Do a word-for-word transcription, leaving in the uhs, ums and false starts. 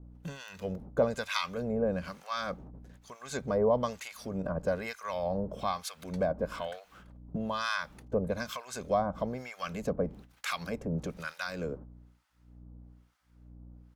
อืมผมกำลังจะถามเรื่องนี้เลยนะครับว่าคุณรู้สึกไหมว่าบางทีคุณอาจจะเรียกร้องความสมบูรณ์แบบจากเขามากจนกระทั่งเขารู้สึกว่าเขาไม่มีวันที่จะไปทำให้ถึงจุดนั้นได้เลย